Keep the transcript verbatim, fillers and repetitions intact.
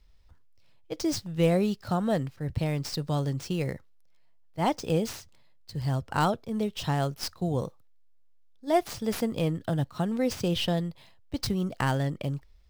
It is very common for parents to volunteer. That is, to help out in their child's school. Let's listen in on a conversation between Alan and